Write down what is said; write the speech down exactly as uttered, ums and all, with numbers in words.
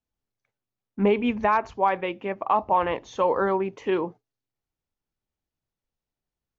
Maybe that's why they give up on it so early too.